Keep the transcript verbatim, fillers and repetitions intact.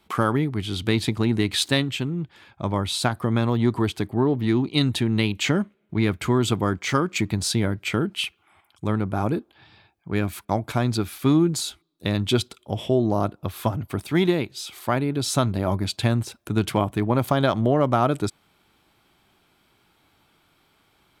Prairie, which is basically the extension of our sacramental Eucharistic worldview into nature. We have tours of our church. You can see our church, learn about it. We have all kinds of foods and just a whole lot of fun for three days, Friday to Sunday, August tenth to the twelfth. If you want to find out more about it, this